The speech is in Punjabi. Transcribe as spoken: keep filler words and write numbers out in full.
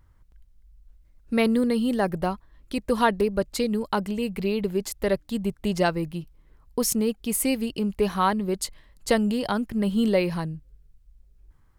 ਮੈਨੂੰ ਨਹੀਂ ਲੱਗਦਾ ਕੀ ਤੁਹਾਡੇ ਬੱਚੇ ਨੂੰ ਅਗਲੇ ਗ੍ਰੇਡ ਵਿੱਚ ਤਰੱਕੀ ਦਿੱਤੀ ਜਾਵੇਗੀ। ਉਸ ਨੇ ਕਿਸੇ ਵੀ ਇਮਤਿਹਾਨ ਵਿੱਚ ਚੰਗੇ ਅੰਕ ਨਹੀਂ ਲਏ ਹਨ।